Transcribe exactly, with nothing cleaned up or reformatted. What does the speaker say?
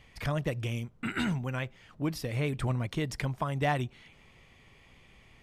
It's kind of like that game when I would say, hey, to one of my kids, come find daddy.